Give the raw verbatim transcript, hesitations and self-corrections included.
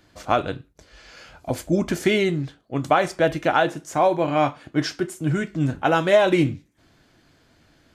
fallen. Auf gute Feen und weißbärtige alte Zauberer mit spitzen Hüten à la Merlin.